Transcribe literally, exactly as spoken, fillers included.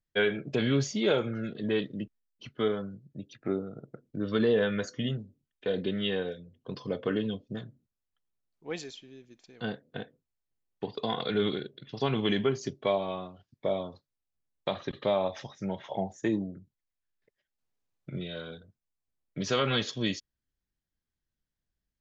Euh, t'as vu aussi euh, l'é- l'équipe euh, l'équipe euh, de volley euh, masculine qui a gagné euh, contre la Pologne en finale. Oui, j'ai suivi vite fait, ouais. Ouais, ouais. Pourtant le pourtant le volleyball c'est pas c'est pas pas- c'est pas forcément français ou mais euh, mais ça va non, je trouve ils